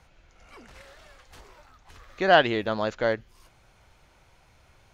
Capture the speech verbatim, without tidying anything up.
Get out of here, dumb lifeguard.